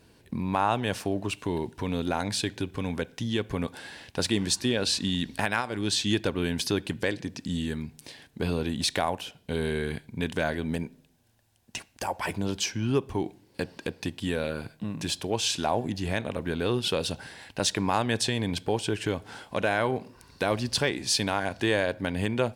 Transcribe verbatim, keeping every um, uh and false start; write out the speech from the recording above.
meget mere fokus på, på noget langsigtet, på nogle værdier, på noget, der skal investeres i. Han har været ude at sige, at der er blevet investeret gevaldigt i, hvad hedder det, i Scout-netværket, men det, der er jo bare ikke noget, der tyder på, at, at det giver mm. det store slag i de handler, der bliver lavet. Så altså, der skal meget mere til end en sportsdirektør. Og der er jo, der er jo de tre scenarier. Det er, at man henter